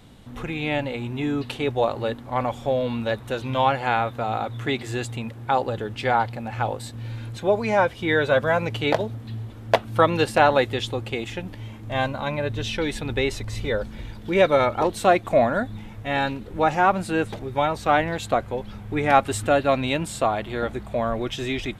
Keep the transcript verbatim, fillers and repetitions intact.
Putting in a new cable outlet on a home that does not have a pre-existing outlet or jack in the house. So what we have here is I've ran the cable from the satellite dish location, and I'm going to just show you some of the basics here. We have an outside corner, and what happens is with vinyl siding or stucco, we have the stud on the inside here of the corner, which is usually